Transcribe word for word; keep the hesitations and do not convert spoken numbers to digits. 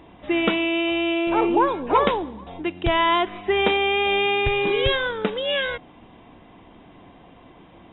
Sing. Oh, whoa, whoa. The cat sings.